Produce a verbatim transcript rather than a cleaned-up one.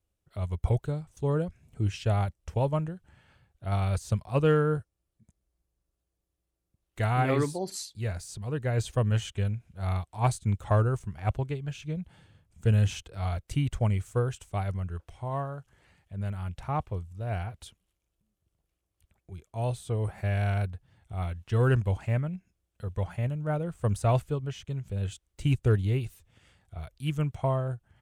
of Apoka, Florida, who shot twelve under. Uh, some other guys. Notables? Yes, some other guys from Michigan. Uh, Austin Carter from Applegate, Michigan, finished uh, T twenty-first, five under par. And then on top of that, we also had uh, Jordan Bohannon, or Bohannon rather, from Southfield, Michigan, finished T thirty-eighth, uh, even par.